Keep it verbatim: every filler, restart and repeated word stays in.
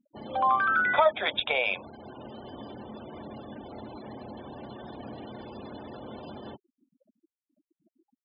Cartridge game.